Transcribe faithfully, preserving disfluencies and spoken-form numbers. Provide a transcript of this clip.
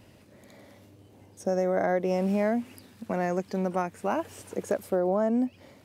So they were already in here when I looked in the box last, except for one